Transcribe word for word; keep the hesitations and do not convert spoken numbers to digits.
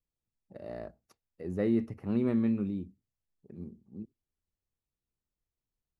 آه، زي تكريما منه ليه. م-